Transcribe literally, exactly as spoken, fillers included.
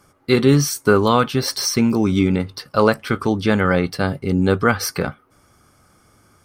It is the largest single-unit electrical generator in Nebraska.